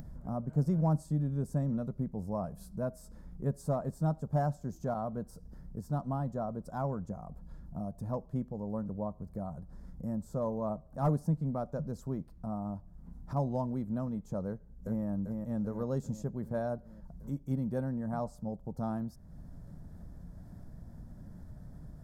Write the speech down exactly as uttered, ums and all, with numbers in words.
uh, because He wants you to do the same in other people's lives. That's it's uh, it's not the pastor's job. It's it's not my job. It's our job uh, to help people to learn to walk with God. And so uh, I was thinking about that this week. Uh, how long we've known each other and and the relationship we've had. E- eating dinner in your house multiple times.